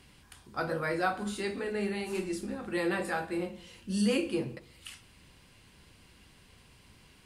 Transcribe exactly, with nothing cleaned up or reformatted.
Otherwise आप उस shape में नहीं रहेंगे जिसमें आप रहना चाहते हैं। लेकिन